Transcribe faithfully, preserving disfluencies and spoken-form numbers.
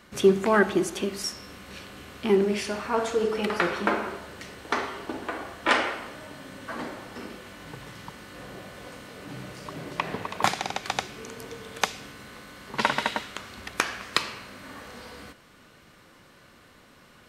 In four pins tips, and we show how to equip the pin.